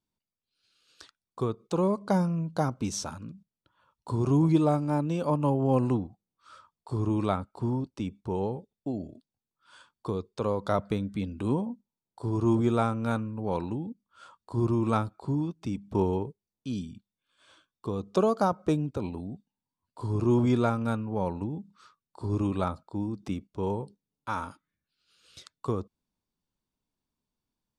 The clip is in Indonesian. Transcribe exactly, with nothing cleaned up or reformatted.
Gotra kang kapisan, guru wilangane ana wolu. Guru lagu tiba U. Gotra kaping pindho, guru wilangan wolu. Guru lagu tiba I. Gotra kaping telu, guru wilangan wolu. Guru lagu tiba A. Gotra